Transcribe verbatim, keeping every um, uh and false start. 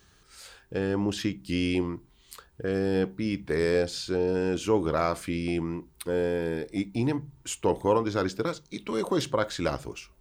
ε, μουσική, ε, ποιητές, ε, ζωγράφοι, ε, είναι στον χώρο της αριστεράς ή το έχω εισπράξει λάθος?